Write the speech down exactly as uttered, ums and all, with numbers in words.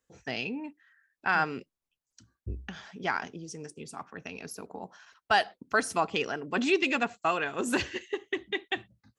thing. Um, yeah, using this new software thing is so cool. But first of all, Caitlin, what did you think of the photos?